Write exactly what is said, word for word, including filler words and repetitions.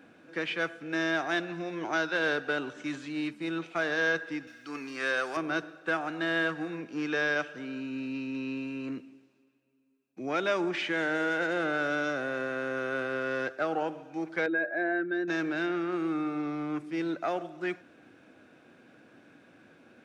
كشفنا عنهم عذاب الخزي في الحياة الدنيا ومتعناهم إلى حين ولو شاء ربك لآمن من في الأرض